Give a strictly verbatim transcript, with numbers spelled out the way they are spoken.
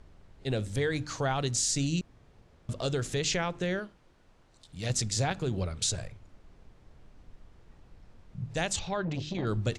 in a very crowded sea of other fish out there? Yeah, that's exactly what I'm saying. That's hard to hear, but